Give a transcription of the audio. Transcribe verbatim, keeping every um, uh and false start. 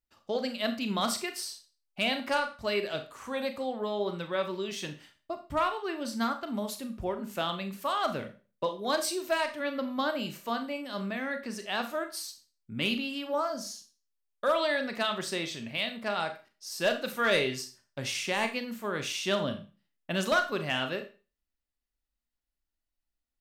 Holding empty muskets? Hancock played a critical role in the Revolution, but probably was not the most important founding father. But once you factor in the money funding America's efforts, maybe he was. Earlier in the conversation, Hancock said the phrase, "a shaggin' for a shillin'," and as luck would have it,